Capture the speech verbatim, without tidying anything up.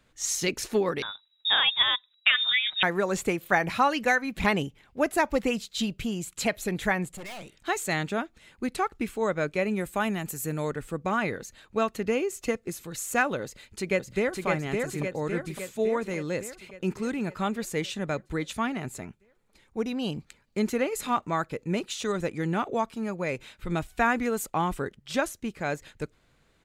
six forty. My real estate friend, Holly Garvey-Penny. What's up with H G P's tips and trends today? Hi, Sandra. We talked before about getting your finances in order for buyers. Well, today's tip is for sellers to get their to finances get their, in order their, before their, they list, their, including a conversation about bridge financing. What do you mean? In today's hot market, make sure that you're not walking away from a fabulous offer just because the